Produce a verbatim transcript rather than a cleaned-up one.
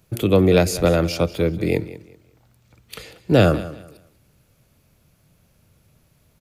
Nem tudom, mi lesz velem, stb. Nem.